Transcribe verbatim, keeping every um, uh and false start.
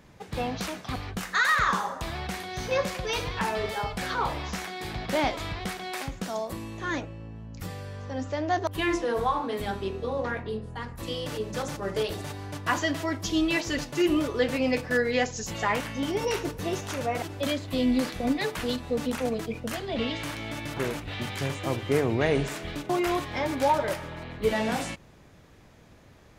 Attention can. Ow! His feet are the coats. Good. Let's go. Time. So the standard. Here's where one million people were infected in just four days. As in fourteen years, a student living in the Korea society. Do you need to taste to read? It is being used wonderfully for people with disabilities. Because of their race, oil and water. Uranus.